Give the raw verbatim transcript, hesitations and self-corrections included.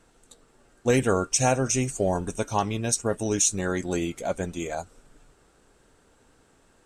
Later Chatterjee formed the Communist Revolutionary League of India.